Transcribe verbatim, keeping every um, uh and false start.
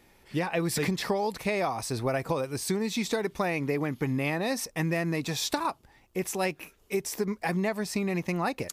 Yeah, it was like, controlled chaos is what I call it. As soon as you started playing, they went bananas, and then they just stopped. It's like, it's the I've never seen anything like it.